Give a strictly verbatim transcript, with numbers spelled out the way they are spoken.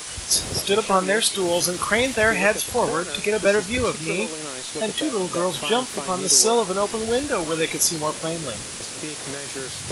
stood upon their stools and craned their heads forward to get a better view of me, and two little girls jumped upon the sill of an open window where they could see more plainly.